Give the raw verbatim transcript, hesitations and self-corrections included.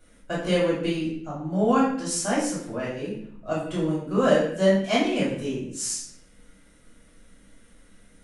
But there would be a more decisive way of doing good than any of these.